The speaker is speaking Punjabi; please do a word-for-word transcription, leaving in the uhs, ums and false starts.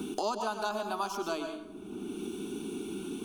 ਉਹ ਜਾਂਦਾ ਹੈ ਨਵਾਂ ਸ਼ੁਦਾਈ।